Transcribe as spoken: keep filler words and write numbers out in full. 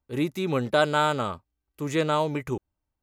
रिती म्हणटा ना ना, तुजें नांव मिठू.